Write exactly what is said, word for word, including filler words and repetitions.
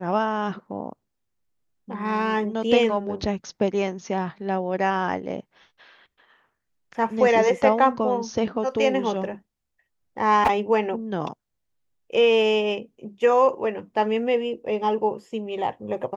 trabajo, Ah, mm, no tengo entiendo. muchas experiencias laborales. O sea, fuera de ese Necesitaba un campo consejo no tienes tuyo. otra. Ay, bueno, No. eh, yo, bueno, también me vi en algo similar. Lo que